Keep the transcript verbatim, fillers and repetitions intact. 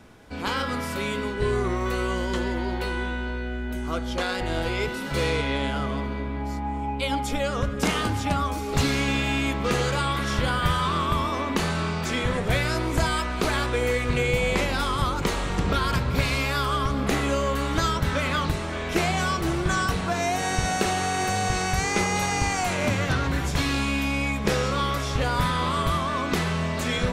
Haven't seen the world, how China expands, until tension deeper on Sean. Two hands are grabbing it, but I can't do nothing, can't do nothing. It's deeper on Sean.